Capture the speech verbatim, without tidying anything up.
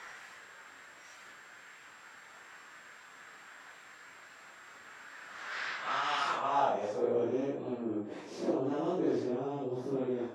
ああ、そういうね。うん。しかも生でですよ、オーストラリア。